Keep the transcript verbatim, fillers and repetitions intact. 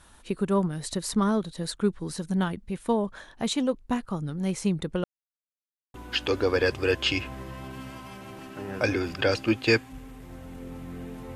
She could almost have smiled at her scruples of the night before. As she looked back on them, they seemed to belong. Что говорят врачи? Алло, здравствуйте.